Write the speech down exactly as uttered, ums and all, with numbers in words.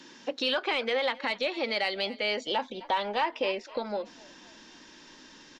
Aquí lo que venden en la calle generalmente es la fritanga, que es como